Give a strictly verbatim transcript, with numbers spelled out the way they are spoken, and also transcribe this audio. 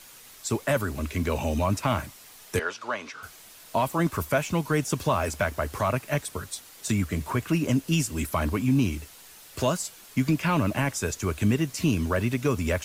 so everyone can go home on time. There's Grainger, offering professional-grade supplies backed by product experts so you can quickly and easily find what you need. Plus, you can count on access to a committed team ready to go the extra